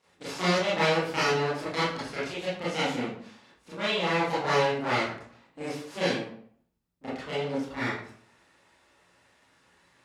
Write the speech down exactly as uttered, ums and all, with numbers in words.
Decided I was final to get the strategic position three yards away and left, his feet between his paws.